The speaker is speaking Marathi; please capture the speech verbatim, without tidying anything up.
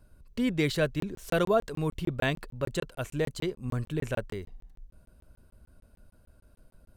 ती देशातील सर्वात मोठी बँक बचत असल्याचे म्हंटले जाते.